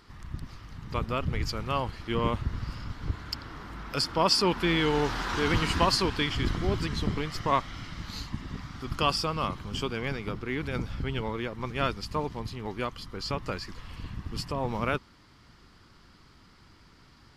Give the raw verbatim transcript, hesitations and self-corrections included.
tā darbnīca vai nav, jo es pasūtīju, ja viņš pasūtīja šīs podziņas un principā tad kā sanāk, man šodien vienīgā brīvdiena, viņa vēl jā, man jāiznes telefons, viņa vēl jāpaspēj sataisīt. Uz tālumā redz.